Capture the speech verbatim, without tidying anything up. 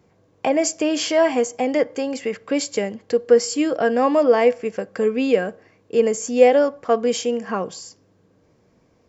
Anastasia has ended things with Christian to pursue a normal life with a career in a Seattle publishing house.